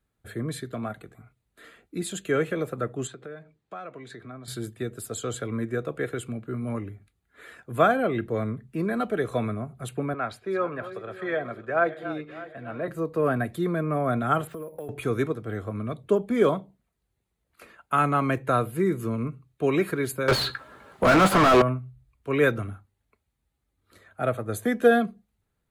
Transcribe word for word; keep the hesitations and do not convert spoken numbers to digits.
διαφήμιση ή το marketing. Ίσως και όχι, αλλά θα τα ακούσετε πάρα πολύ συχνά να συζητιέται στα social media, τα οποία χρησιμοποιούμε όλοι. Viral λοιπόν είναι ένα περιεχόμενο, ας πούμε ένα αστείο, μια φωτογραφία, ένα βιντεάκι, ένα ανέκδοτο, ένα κείμενο, ένα άρθρο, οποιοδήποτε περιεχόμενο, το οποίο αναμεταδίδουν πολλοί χρήστες ο ένας τον άλλον πολύ έντονα. Άρα φανταστείτε